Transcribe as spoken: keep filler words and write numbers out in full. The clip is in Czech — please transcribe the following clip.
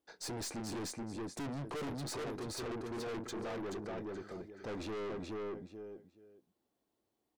si myslím, že, myslím, že ty výkony, co se na tom celém předváděli. Takže, takže